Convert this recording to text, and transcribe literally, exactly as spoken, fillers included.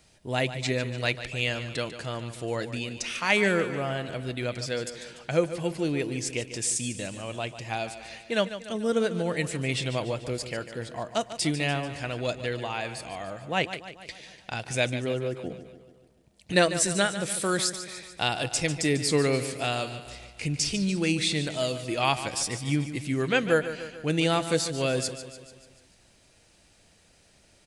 like Jim, like Pam, don't come for the entire run of the new episodes. I hope, hopefully we at least get to see them. I would like to have, you know, a little bit more information about what those characters are up to now and kind of what their lives are like, because uh, that'd be really, really cool. Now, this is not the first uh, attempted sort of um, continuation of The Office. If you if you remember, when The Office was